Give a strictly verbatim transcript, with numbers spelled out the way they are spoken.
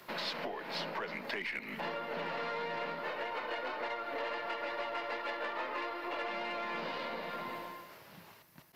Sports presentation.